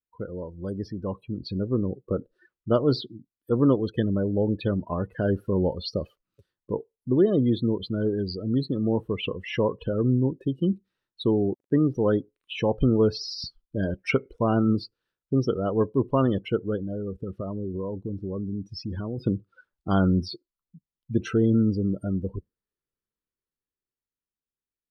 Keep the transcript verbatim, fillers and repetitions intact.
quite a lot of legacy documents in Evernote, but that was, Evernote was kind of my long-term archive for a lot of stuff. But the way I use Notes now is I'm using it more for sort of short-term note-taking. So things like shopping lists, uh, trip plans, things like that. We're, we're planning a trip right now with our family. We're all going to London to see Hamilton, and the trains and, and the